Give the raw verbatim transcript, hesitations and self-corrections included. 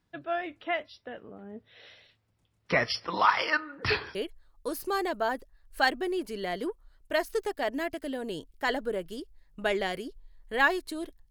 The boat catch that lion. Catch the lion. Osmanabad, Parbhani జిల్లాలు ప్రస్తుత కర్ణాటకలోని కలబురగి, బళ్ళారి, రాయచూర్,